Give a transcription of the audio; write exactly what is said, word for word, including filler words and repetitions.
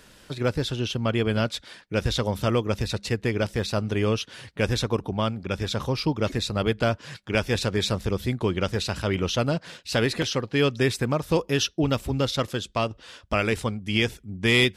Gracias a José María Benach, gracias a Gonzalo, gracias a Chete, gracias a Andriós, gracias a Corcumán, gracias a Josu, gracias a Naveta, gracias a Desan cero cinco y gracias a Javi Losana. Sabéis que el sorteo de este marzo es una funda Surface Pad para el iPhone diez de